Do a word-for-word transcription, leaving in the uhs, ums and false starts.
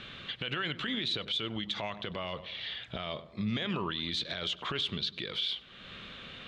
Now, during the previous episode, we talked about uh, memories as Christmas gifts.